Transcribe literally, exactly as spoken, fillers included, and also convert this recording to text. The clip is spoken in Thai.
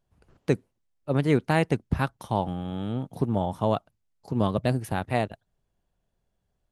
ตึกเออมันจะอยู่ใต้ตึกพักของคุณหมอเขาอะคุณหมอกับนักศึกษาแพทย์อะ